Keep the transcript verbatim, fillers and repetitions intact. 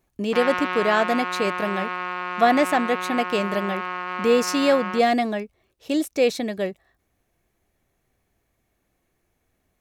നിരവധി പുരാതന ക്ഷേത്രങ്ങൾ, വനസംരക്ഷണ കേന്ദ്രങ്ങൾ, ദേശീയ ഉദ്യാനങ്ങൾ, ഹിൽ സ്റ്റേഷനുകൾ